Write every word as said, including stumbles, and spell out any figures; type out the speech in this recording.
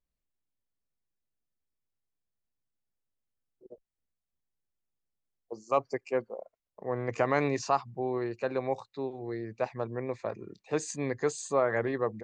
بالظبط كده. وإن كمان يصاحبه ويكلم أخته وتحمل منه، فتحس إن قصة غريبة بجد.